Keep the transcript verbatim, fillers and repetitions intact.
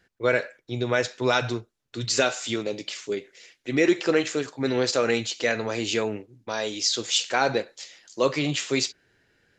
Agora, indo mais pro lado do desafio, né, do que foi. Primeiro que quando a gente foi comer num restaurante que era numa região mais sofisticada, logo que a gente foi